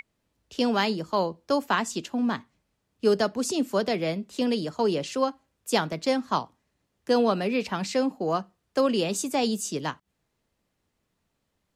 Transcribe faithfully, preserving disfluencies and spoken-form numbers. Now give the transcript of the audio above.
听完以后都法喜充满，有的不信佛的人听了以后也说，讲得真好，跟我们日常生活都联系在一起了。